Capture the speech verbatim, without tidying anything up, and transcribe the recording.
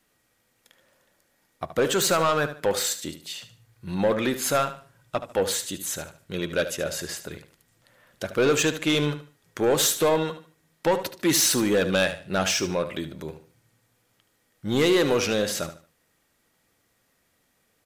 A prečo sa máme postiť? Modliť sa a postiť sa, milí bratia a sestry. Tak predovšetkým pôstom podpisujeme našu modlitbu. Nie je možné sa